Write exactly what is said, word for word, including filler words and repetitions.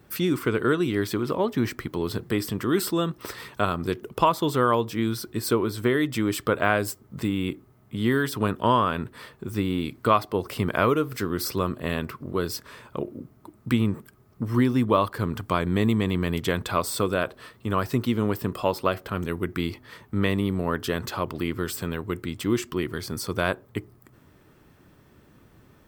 few, for the early years, it was all Jewish people. It was based in Jerusalem. Um, the apostles are all Jews, so it was very Jewish. But as the years went on, the gospel came out of Jerusalem and was uh, being really welcomed by many, many, many Gentiles, so that, you know, I think even within Paul's lifetime, there would be many more Gentile believers than there would be Jewish believers. And so that it